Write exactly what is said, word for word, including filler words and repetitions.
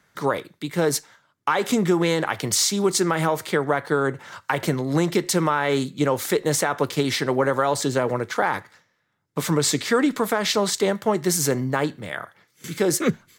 great, because I can go in, I can see what's in my healthcare record, I can link it to my, you know, fitness application or whatever else is I want to track. But from a security professional standpoint, this is a nightmare, because